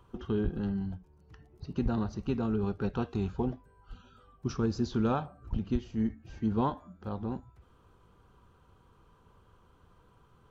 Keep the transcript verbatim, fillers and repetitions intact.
votre, euh, ce qui est dans, ce qui est dans le répertoire téléphone. Vous choisissez cela, vous cliquez sur suivant, pardon.